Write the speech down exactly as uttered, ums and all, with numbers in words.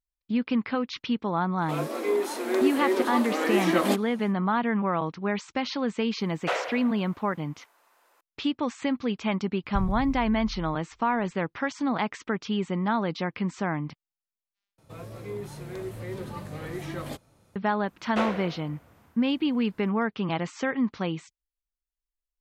You can coach people online. You have to understand that we live in the modern world where specialization is extremely important. People simply tend to become one-dimensional as far as their personal expertise and knowledge are concerned. Develop tunnel vision. Maybe we've been working at a certain place